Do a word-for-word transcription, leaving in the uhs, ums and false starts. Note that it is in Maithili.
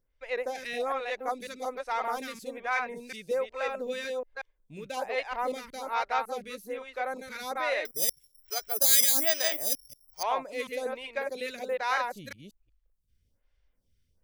एवं कम से कम सामान्य सुविधा सीधे उपलब्ध होय मुदा ए ठामक आधा से बेसी उपकरण खराब है सकल हम ए नीक लेल हतार छी